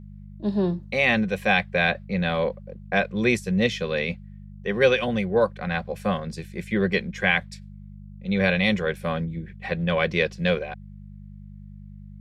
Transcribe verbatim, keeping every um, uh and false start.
Mm-hmm. And the fact that, you know, at least initially, they really only worked on Apple phones. If if you were getting tracked and you had an Android phone, you had no idea to know that.